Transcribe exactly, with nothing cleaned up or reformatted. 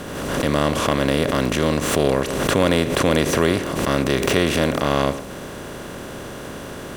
Imam Khamenei on June fourth, twenty twenty-three, on the occasion of